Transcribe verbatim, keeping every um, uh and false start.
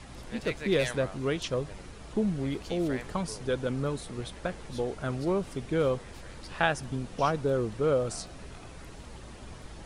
It appears that Rachel, whom we all consider the most respectable and worthy girl, has been quite the reverse.